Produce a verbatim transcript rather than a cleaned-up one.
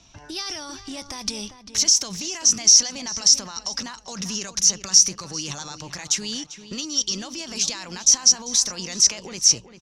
Jaro je tady. Přesto výrazné slevy na plastová okna od výrobce Plastikovo Jihlava pokračují, nyní i nově ve Žďáru nad Sázavou Strojírenské ulici.